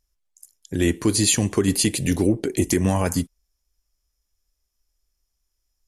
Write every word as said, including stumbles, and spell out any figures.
Les positions politiques du groupe étaient moins radicales.